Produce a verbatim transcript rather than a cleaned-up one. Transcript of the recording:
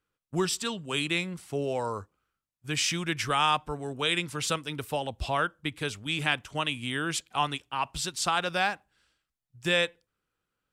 we're still waiting for the shoe to drop, or we're waiting for something to fall apart because we had twenty years on the opposite side of that, that